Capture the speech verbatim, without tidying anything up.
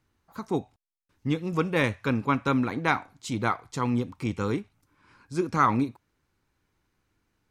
khắc phục, những vấn đề cần quan tâm lãnh đạo, chỉ đạo trong nhiệm kỳ tới. Dự thảo nghị